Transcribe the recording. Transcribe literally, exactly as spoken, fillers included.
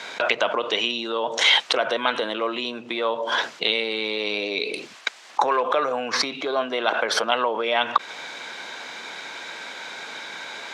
que está protegido, trata de mantenerlo limpio, eh, colócalo en un sitio donde las personas lo vean